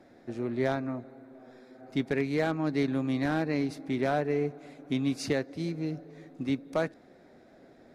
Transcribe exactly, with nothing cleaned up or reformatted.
Giuliano, ti preghiamo di illuminare e ispirare iniziative di pace